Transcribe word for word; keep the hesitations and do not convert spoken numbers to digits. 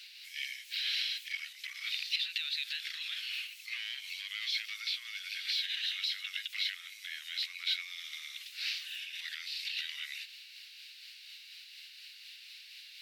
i l'he comprada. És la teva ciutat, Roma? No, la meva ciutat és Sabadell, sí, és una ciutat impressionant i a més l'han deixada molt maca últimament.